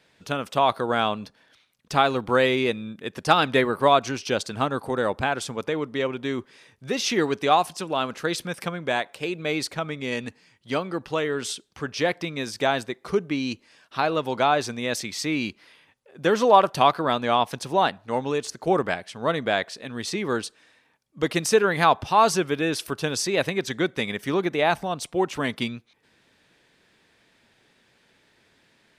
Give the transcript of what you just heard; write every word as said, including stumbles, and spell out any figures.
A ton of talk around Tyler Bray and, at the time, Derek Rogers, Justin Hunter, Cordero Patterson, what they would be able to do this year with the offensive line, with Trey Smith coming back, Cade Mays coming in, younger players projecting as guys that could be high-level guys in the S E C. There's a lot of talk around the offensive line. Normally it's the quarterbacks and running backs and receivers. But considering how positive it is for Tennessee, I think it's a good thing. And if you look at the Athlon Sports ranking,